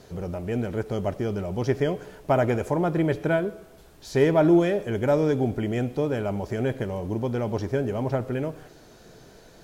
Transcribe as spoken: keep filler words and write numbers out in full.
pero también del resto de partidos de la oposición, para que de forma trimestral se evalúe el grado de cumplimiento de las mociones que los grupos de la oposición llevamos al Pleno.